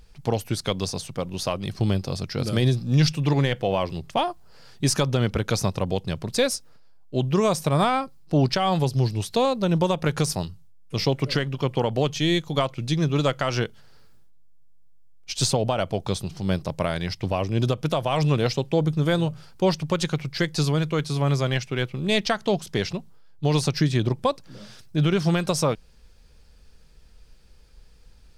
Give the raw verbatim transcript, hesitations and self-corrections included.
просто искат да са супер досадни и в момента да се чуят. Да. Мен нищо друго не е по-важно от това. Искат да ми прекъснат работния процес. От друга страна, получавам възможността да не бъда прекъсван. Защото човек докато работи, когато дигне, дори да каже ще се обаря по-късно в момента правя нещо важно или да пита важно ли, защото обикновено повечето пъти като човек ти звъни, той ти звъни за нещо, лето не е чак толкова спешно. Може да се чуете и друг път. Да. И дори в момента са